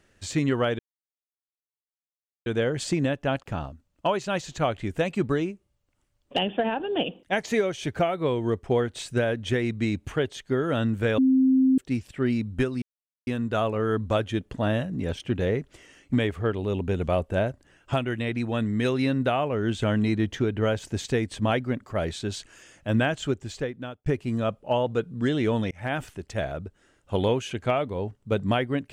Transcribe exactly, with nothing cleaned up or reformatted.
Senior writer there, C net dot com. Always nice to talk to you. Thank you, Bree. Thanks for having me. Axios Chicago reports that J B. Pritzker unveiled a fifty-three billion dollars budget plan yesterday. You may have heard a little bit about that. one hundred eighty-one million dollars are needed to address the state's migrant crisis, and that's with the state not picking up all but really only half the tab. Hello, Chicago, but migrant